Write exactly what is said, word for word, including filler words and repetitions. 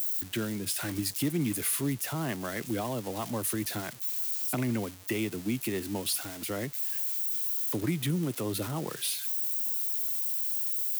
during this time. He's given you the free time, right? We all have a lot more free time. I don't even know what day of the week it is most times, right? But what are you doing with those hours?